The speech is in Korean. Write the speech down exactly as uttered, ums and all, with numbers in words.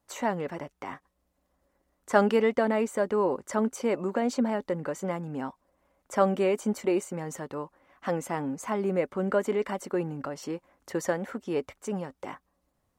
추앙을 받았다. 정계를 떠나 있어도 정치에 무관심하였던 것은 아니며 정계에 진출해 있으면서도 항상 살림의 본거지를 가지고 있는 것이 조선 후기의 특징이었다.